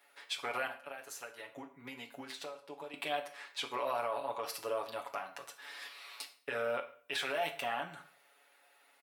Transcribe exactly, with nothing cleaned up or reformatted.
és akkor rá, ráteszel egy ilyen kul, mini kulcstartó karikát, és akkor arra akasztod a nyakpántot. És a lejkán